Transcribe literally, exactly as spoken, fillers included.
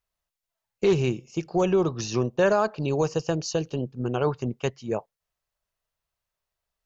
Ihi, tikwal ur gezzunt ara akken iwata tamsalt n tmenɣiwt n Katiya.